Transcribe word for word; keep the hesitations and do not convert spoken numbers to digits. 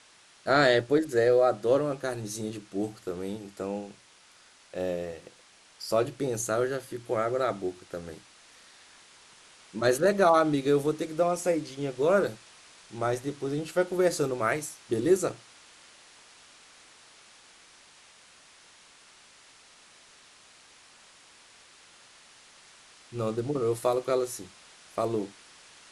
Ah, é, pois é, eu adoro uma carnezinha de porco também, então só de pensar eu já fico com água na boca também. Mas legal, amiga, eu vou ter que dar uma saidinha agora, mas depois a gente vai conversando mais, beleza? Não, demorou, eu falo com ela assim. Falou.